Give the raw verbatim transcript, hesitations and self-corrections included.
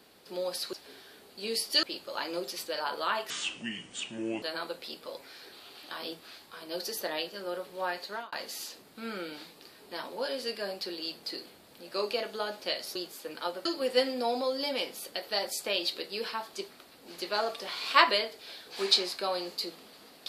more sweet. You still people. I noticed that I like sweets more than other people. I I noticed that I eat a lot of white rice. Hmm. Now, what is it going to lead to? You go get a blood test. Sweets and other within normal limits at that stage, but you have de developed a habit which is going to